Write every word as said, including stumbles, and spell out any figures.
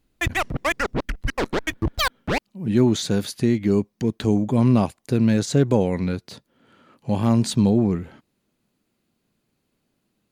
Och Josef steg upp och tog om natten med sig barnet och hans mor